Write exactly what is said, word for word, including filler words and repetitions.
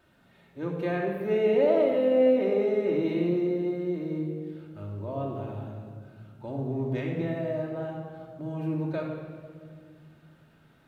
Eu quero ver Angola, Congo, Benguela, Monjo, Luca...